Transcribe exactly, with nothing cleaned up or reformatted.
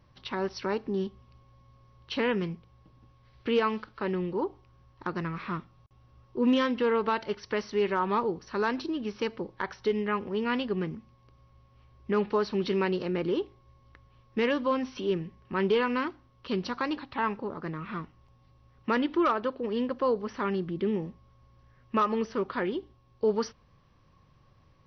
Charles Wright ni Chairman Priyank Kanungo aganang ha. Umiam Jorobat Expressway Rama o Salantini gisepo accident rang wingani gaman. Nongpo Songjinmani M L A Marylebone C M Mandirang na kenchakani katarangko aganang ha. Manipur ado kung ingapa obosarni bidungo. Mamong Sorkari obos